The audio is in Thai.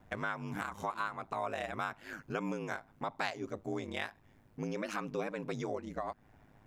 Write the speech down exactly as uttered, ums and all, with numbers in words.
มากมึงหาข้ออ้างมาตอแหลมากแล้วมึงอ่ะมาแปะอยู่กับกูอย่างเงี้ยมึงยังไม่ทำตัวให้เป็นประโยชน์อีกเหรอ